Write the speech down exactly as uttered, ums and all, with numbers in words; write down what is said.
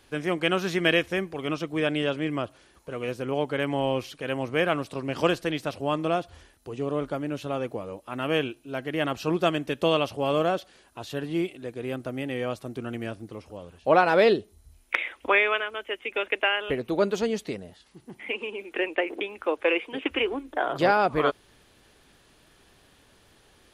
atención, que no sé si merecen, porque no se cuidan ni ellas mismas, pero que desde luego queremos queremos ver a nuestros mejores tenistas jugándolas, pues yo creo que el camino es el adecuado. A Anabel la querían absolutamente todas las jugadoras, a Sergi le querían también y había bastante unanimidad entre los jugadores. Hola, Anabel. Muy buenas noches, chicos, ¿qué tal? ¿Pero tú cuántos años tienes? treinta y cinco, pero eso no se pregunta. Ya, pero...